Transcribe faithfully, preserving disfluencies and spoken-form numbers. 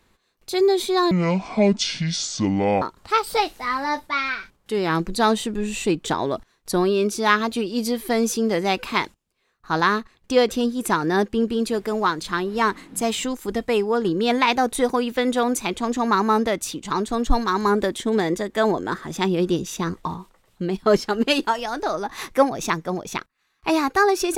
真的是让人好奇死了。他睡着了吧？对啊，不知道是不是睡着了。总而言之啊，他就一直分心的在看。好啦，第二天一早呢，冰冰就跟往常一样，在舒服的被窝里面赖到最后一分钟才匆匆忙忙的起床，匆匆忙忙的出门。这跟我们好像有一点像哦。没有，小妹摇摇头了，跟我像跟我像。哎呀，到了学